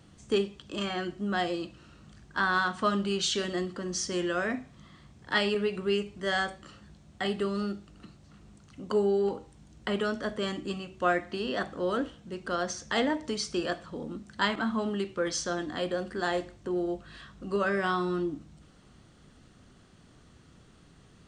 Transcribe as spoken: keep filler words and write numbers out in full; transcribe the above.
stick and my uh, foundation and concealer. I regret that I don't go I don't attend any party at all because I love to stay at home. I'm a homely person. I don't like to go around